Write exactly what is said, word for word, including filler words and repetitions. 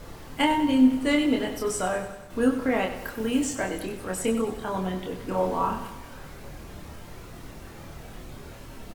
And in thirty minutes or so, we'll create a clear strategy for a single element of your life.